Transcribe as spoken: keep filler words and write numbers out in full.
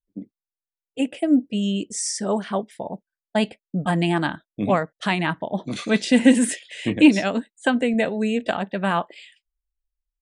it can be so helpful, like banana mm-hmm. or pineapple, which is, yes. you know, something that we've talked about.